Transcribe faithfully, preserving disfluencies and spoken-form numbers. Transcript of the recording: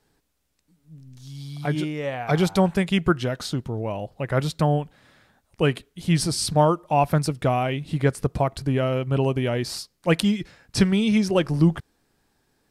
I yeah. Ju- I just don't think he projects super well. Like, I just don't like he's a smart offensive guy. He gets the puck to the uh, middle of the ice. Like he to me he's like Luke